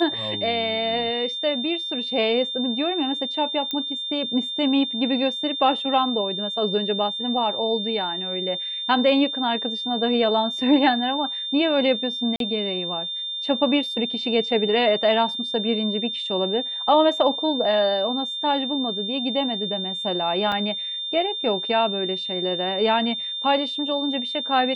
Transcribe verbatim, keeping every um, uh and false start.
Allah. Eee işte bir sürü şey diyorum ya, mesela çap yapmak isteyip istemeyip gibi gösterip başvuran da oydu. Mesela az önce bahsettiğim var, oldu yani öyle. Hem de en yakın arkadaşına dahi yalan söyleyenler, ama niye böyle yapıyorsun, ne gereği var? Çapa bir sürü kişi geçebilir. Evet, Erasmus'ta birinci bir kişi olabilir. Ama mesela okul e, ona staj bulmadı diye gidemedi de mesela. Yani gerek yok ya böyle şeylere. Yani paylaşımcı olunca bir şey kaybetmiyorsun